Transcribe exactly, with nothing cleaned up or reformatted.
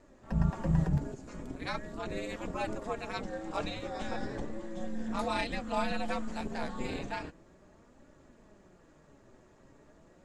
ครับสวัสดีเพื่อนๆทุกคนนะครับตอนนี้ฮาวายเรียบร้อยแล้วนะครับหลังจากที่นั่ง